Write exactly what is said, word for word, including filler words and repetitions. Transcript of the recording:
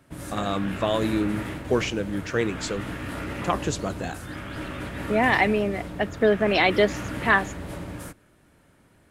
um, volume portion of your training. So talk to us about that. Yeah, I mean, that's really funny. I just passed